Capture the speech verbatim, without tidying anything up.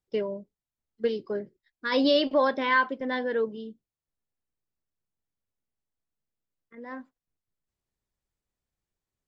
सकते हो। बिल्कुल। हाँ, यही बहुत है, आप इतना करोगी। है ना।